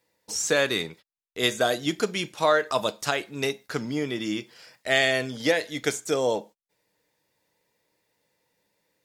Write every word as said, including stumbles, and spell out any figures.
setting is that you could be part of a tight-knit community and yet you could still